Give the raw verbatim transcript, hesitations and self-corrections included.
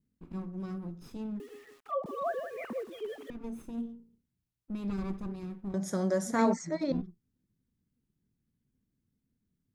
alguma rotina, para ver se melhora também a condição da saúde. É isso aí.